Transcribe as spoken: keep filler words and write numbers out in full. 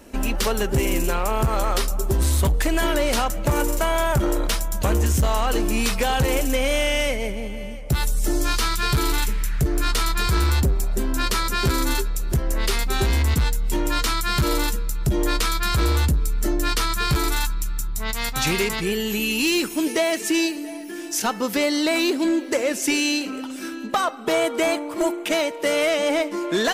पल देना सुख नाले हापां तां पंज साल ही गाले ने। जेड़े बेली हुंदे सी सब वेले ही हुंदे सी, बाबे दे खोखे ते